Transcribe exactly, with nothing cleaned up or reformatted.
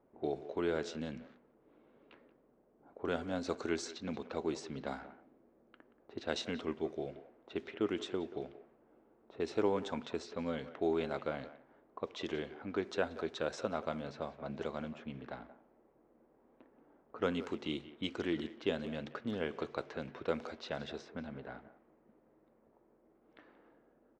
고려하지는 고려하면서 글을 쓰지는 못하고 있습니다. 제 자신을 돌보고 제 필요를 채우고 제 새로운 정체성을 보호해 나갈 껍질을 한 글자 한 글자 써나가면서 만들어가는 중입니다. 그러니 부디 이 글을 읽지 않으면 큰일 날 것 같은 부담 갖지 않으셨으면 합니다.